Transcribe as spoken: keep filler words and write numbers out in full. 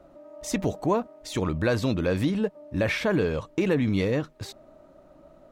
C'est pourquoi, sur le blason de la ville, la chaleur et la lumière